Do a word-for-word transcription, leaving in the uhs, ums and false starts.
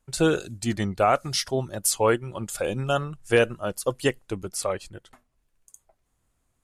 Elemente, die den Datenstrom erzeugen und verändern, werden als Objekte bezeichnet.